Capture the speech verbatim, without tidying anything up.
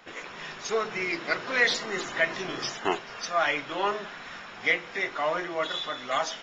So the percolation is continuous. Hmm. So I don't get a Kaveri water for last